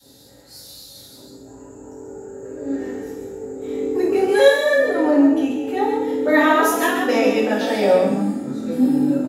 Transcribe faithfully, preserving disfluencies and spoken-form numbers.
Maganda naman, Kika. Perhaps not, babe na sa'yo.